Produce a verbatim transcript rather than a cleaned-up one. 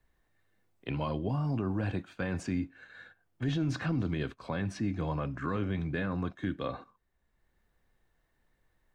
In my wild erratic fancy, visions come to me of Clancy gone a droving down the Cooper.